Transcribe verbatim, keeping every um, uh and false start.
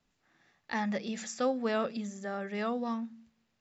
And if so, where is the real one?